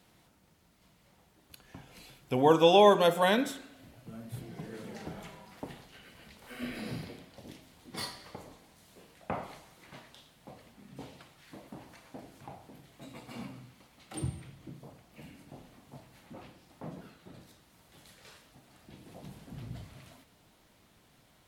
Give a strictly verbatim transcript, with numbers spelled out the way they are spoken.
The word of the Lord, my friends.